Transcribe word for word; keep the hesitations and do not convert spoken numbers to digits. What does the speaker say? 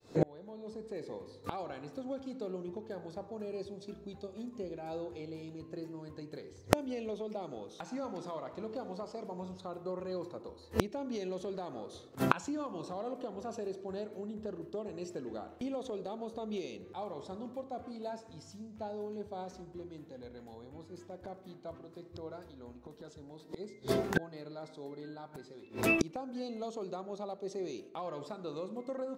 Movemos los excesos. Ahora en estos huequitos lo único que vamos a poner es un circuito integrado L M trescientos noventa y tres. También lo soldamos. Así vamos ahora. ¿Qué es lo que vamos a hacer? Vamos a usar dos reóstatos. Y también lo soldamos. Así vamos. Ahora lo que vamos a hacer es poner un interruptor en este lugar. Y lo soldamos también. Ahora usando un portapilas y cinta doble faz simplemente le removemos esta capita protectora y lo único que hacemos es ponerla sobre la P C B. Y también lo soldamos a la P C B. Ahora usando dos motorreductores